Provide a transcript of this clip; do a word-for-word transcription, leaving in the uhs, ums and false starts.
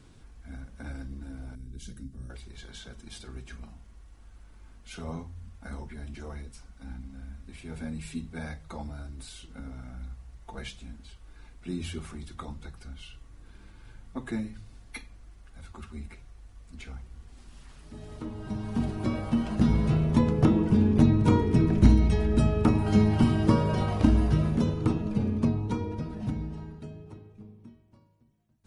Uh, and uh, the second part is, as said, is the ritual. So I hope you enjoy it, and uh, if you have any feedback, comments, uh, questions, please feel free to contact us. Okay, have a good week. Enjoy.